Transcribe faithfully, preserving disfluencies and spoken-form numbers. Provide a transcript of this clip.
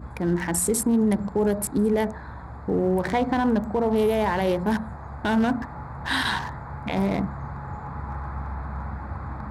كان محسسني ان الكوره تقيله وخايفه انا من الكوره وهي جايه عليا، فاهمه؟ آه